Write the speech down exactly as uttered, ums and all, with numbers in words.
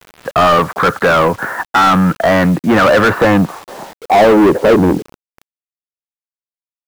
of crypto, um, and you know, ever since all of the excitement